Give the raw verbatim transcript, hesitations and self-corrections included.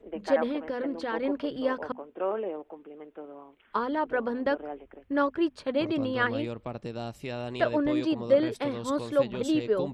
जॾहिं कर्मचारियुनि खे इहा आला प्रबंधक नौकरी छॾे ॾिनी आहे त उन्हनि जी दिलि ऐं हौसलो भॼी पियो।